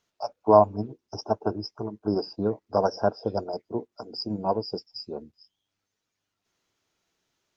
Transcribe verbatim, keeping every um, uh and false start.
Actualment està prevista l'ampliació de la xarxa de metro amb cinc noves estacions.